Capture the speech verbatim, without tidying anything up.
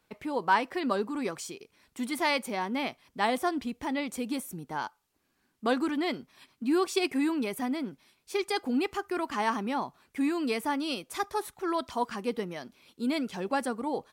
대표 마이클 멀그루 역시 주지사의 제안에 날선 비판을 제기했습니다. 멀그루는 뉴욕시의 교육 예산은 실제 공립학교로 가야 하며 교육 예산이 차터스쿨로 더 가게 되면 이는 결과적으로